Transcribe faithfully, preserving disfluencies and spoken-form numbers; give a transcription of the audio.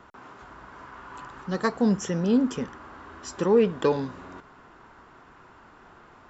на каком цементе строить дом?